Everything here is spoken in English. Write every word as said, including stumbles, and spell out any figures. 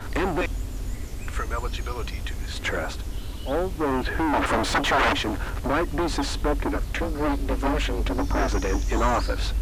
and from eligibility to this trust. All those who, from situation, might be suspected of too great devotion to the President in office.